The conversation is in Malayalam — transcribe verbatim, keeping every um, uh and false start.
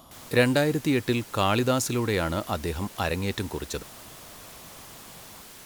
രണ്ടായിരത്തിയെട്ടിൽ കാളിദാസിലൂടെയാണ് അദ്ദേഹം അരങ്ങേറ്റം കുറിച്ചത്.